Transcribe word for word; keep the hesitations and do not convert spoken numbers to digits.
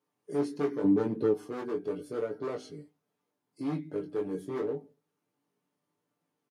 Este convento fue de tercera clase y perteneció